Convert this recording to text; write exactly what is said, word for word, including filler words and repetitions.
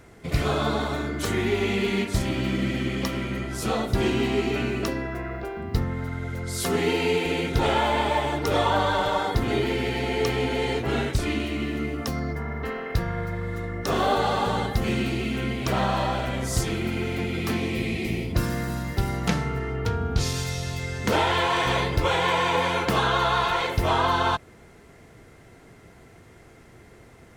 Country tears of thee, sweet land of liberty, of thee I sing. Land where my father